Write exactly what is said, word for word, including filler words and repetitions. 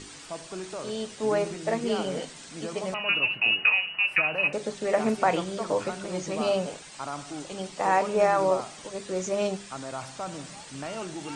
y tú entras y, y tienes que tú estuvieras en París o que estuvieses en, en Italia o, o que estuvieses en